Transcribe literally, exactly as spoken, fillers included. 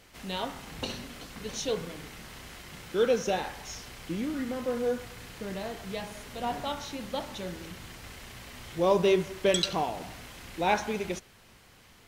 Now, the children. Gerda Zacks. Do you remember her? Gerda, yes, but I thought she had left Germany. Well, they've been called. Last week, the